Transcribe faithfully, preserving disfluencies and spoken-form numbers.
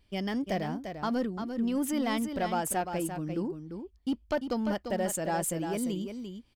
ನಂತರ ಅವರು ನ್ಯೂಜಿಲೆಂಡ್ ಪ್ರವಾಸ ಕೈಗೊಂಡು ಇಪ್ಪತ್ತೊಂಬತ್ತರ ಸರಾಸರಿಯಲ್ಲಿ